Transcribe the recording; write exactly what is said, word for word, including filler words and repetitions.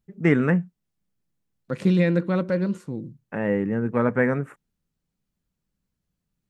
dele, né? Porque ele anda com ela pegando fogo. É, ele anda com ela pegando.